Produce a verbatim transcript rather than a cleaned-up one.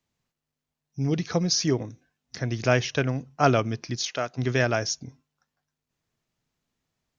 Nur die Kommission kann die Gleichstellung aller Mitgliedstaaten gewährleisten.